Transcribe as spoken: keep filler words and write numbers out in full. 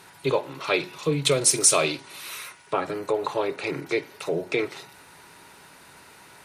呢個唔係虛張聲勢。拜登公開抨擊普京